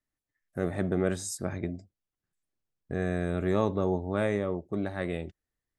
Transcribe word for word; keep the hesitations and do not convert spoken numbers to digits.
انا بحب امارس السباحة جدا. آه، رياضة وهواية وكل حاجة يعني.